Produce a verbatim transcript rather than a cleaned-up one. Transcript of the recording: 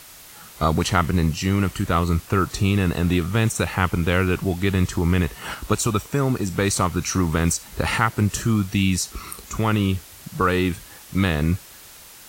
uh, which happened in June of two thousand thirteen, and, and the events that happened there that we'll get into a minute. But so the film is based off the true events that happened to these twenty brave men